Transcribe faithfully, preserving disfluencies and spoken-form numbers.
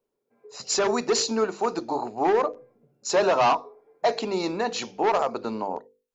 tettawi-d asnulfu deg ugbur d talɣa akken yenna Ǧebur Ɛebdennur.